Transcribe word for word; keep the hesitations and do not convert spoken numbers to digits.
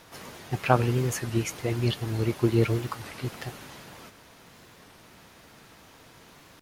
Направленные на содействие мирному урегулированию конфликта.